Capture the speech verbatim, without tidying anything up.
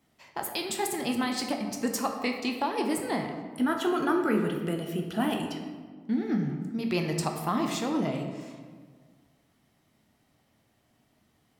That's interesting that he's managed to get into the top fifty-five, isn't it? Imagine what number he would have been if he'd played. Hmm, he'd be in the top five, surely.